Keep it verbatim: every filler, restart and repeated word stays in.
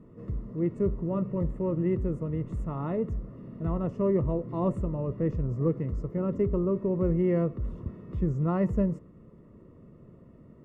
We took one point four liters on each side, and I want to show you how awesome our patient is looking. So if you want to take a look over here, she's nice and